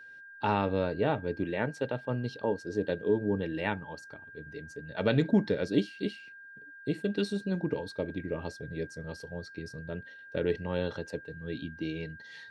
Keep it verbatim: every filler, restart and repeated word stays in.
Aber ja, weil du lernst ja davon nicht aus. Das ist ja dann irgendwo eine Lernausgabe in dem Sinne. Aber eine gute. Also ich, ich, ich finde, das ist eine gute Ausgabe, die du da hast, wenn du jetzt in Restaurants gehst und dann dadurch neue Rezepte, neue Ideen.